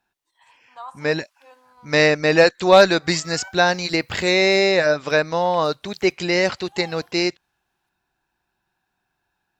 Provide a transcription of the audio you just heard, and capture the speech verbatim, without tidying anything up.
Non, c'est Mais, le- vrai que mais, mais là, toi, le business plan, il est prêt, euh, vraiment, euh, tout est clair, tout est noté.